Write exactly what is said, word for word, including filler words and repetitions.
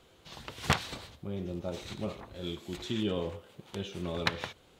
Voy a intentar, bueno, el cuchillo es uno de los